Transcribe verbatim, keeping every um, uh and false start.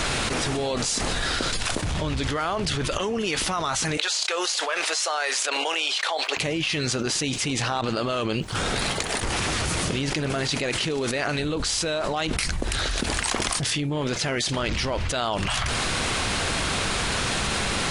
towards underground with only a FAMAS, and it just goes to emphasise the money complications that the C Ts have at the moment. But he's going to manage to get a kill with it, and it looks uh, like a few more of the terrorists might drop down.